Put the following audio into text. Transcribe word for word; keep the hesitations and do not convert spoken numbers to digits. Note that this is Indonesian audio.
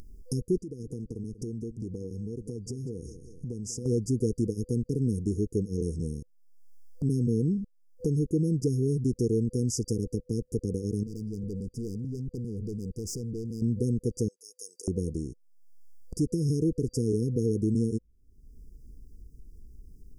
Aku tidak akan pernah tunduk di bawah murka Yahweh, dan saya juga tidak akan pernah dihukum olehnya. Namun, penghukuman Yahweh diturunkan secara tepat kepada orang-orang yang demikian yang penuh dengan kesombongan dan kecongkakan pribadi. Kita harus percaya bahwa dunia ini